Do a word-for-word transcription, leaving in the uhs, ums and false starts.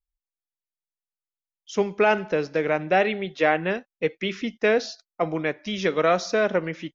Són plantes de grandària mitjana, epífites amb una tija grossa ramificada.